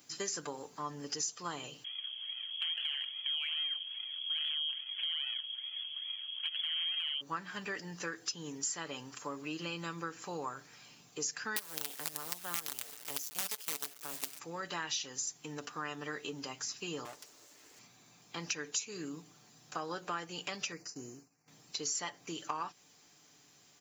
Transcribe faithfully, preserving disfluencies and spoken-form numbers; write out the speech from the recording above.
visible on the display. one hundred thirteen setting for relay number four is currently a null value as indicated by the four dashes in the parameter index field. Enter two, followed by the Enter key, to set the off